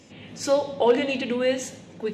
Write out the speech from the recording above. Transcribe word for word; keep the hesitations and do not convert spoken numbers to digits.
So all you need to do is